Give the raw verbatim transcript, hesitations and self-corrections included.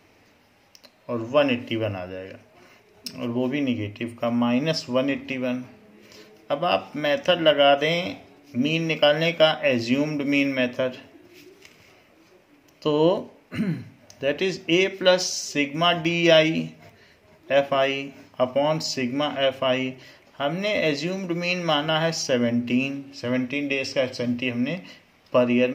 और one eighty one आ जाएगा, और वो भी निगेटिव का माइनस वन एट्टी वन। अब आप मेथड लगा दें मीन निकालने का, एज्यूम्ड मीन मेथड, तो that is a plus sigma D I F I upon sigma F I. हमने एज्यूम्ड मीन माना है सेवनटीन, सेवनटीन डेज का एब्सेंटी हमने पर ईयर